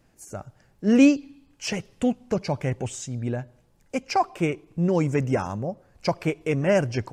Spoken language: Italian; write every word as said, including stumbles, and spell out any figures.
Lì c'è tutto ciò che è possibile e ciò che noi vediamo, ciò che emerge